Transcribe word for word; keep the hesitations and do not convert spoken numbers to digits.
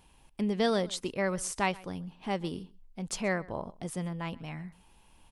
In the village, the air was stifling, heavy, and terrible as in a nightmare.